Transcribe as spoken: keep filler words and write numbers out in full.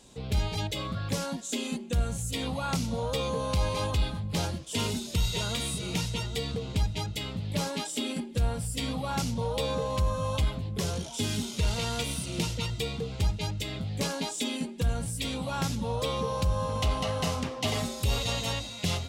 Cante, dance o amor. Cante, dance. Cante, dance o amor. Cante, dance. Cante, dance o amor.